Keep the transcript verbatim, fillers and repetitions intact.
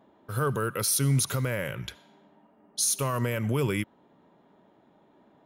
Herbert assumes command. Starman Willie